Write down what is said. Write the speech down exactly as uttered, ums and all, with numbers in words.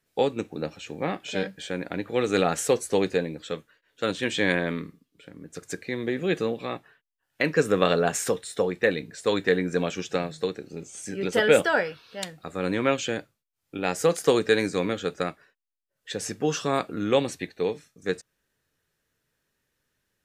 עוד נקודה חשובה, ש, שאני אני קורא לזה לעשות סטורי טיילינג. עכשיו, יש אנשים שהם, שהם מצקצקים בעברית, אז אומרים לך, אין כזה דבר לעשות סטורי טיילינג. סטורי טיילינג זה משהו שאתה, סטורי טיילינג זה לספר. story, כן. אבל אני אומר שלעשות סטורי טיילינג זה אומר שאתה, שהסיפור שלך לא מספיק טוב,